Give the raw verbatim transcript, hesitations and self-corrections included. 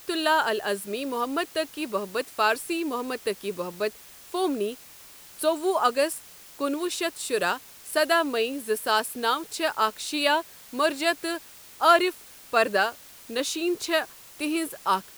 وقت اللہ العظمی محمد تقی بهجت فارسی Mohammad Taqi Bahjat Fumani ژووُہ اگست کُنوُہ شیتھ شُراہ سداہ مئی زٕ ساس نو چھےٚ اکھ شیعہ مرجع تہٕ عارف پردہ نشین چھےٚ تہنٛز اکھ۔